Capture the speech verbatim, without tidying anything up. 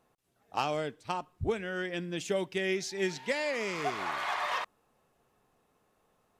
Our top winner in the showcase is Gay.